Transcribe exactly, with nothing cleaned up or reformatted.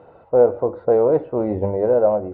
فايرفوكس اي او اس ور يزمير هذا غادي